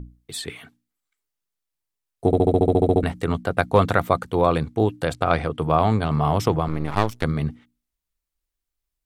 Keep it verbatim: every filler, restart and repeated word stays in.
Kuunehtinut tätä kontrafaktuaalin puutteesta aiheutuvaa ongelmaa osuvammin ja hauskemmin,